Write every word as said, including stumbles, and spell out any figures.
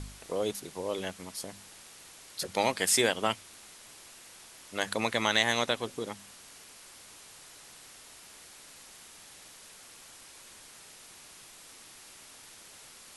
Roy, frijoles, no sé. Supongo que sí, ¿verdad? No es como que manejan otra cultura.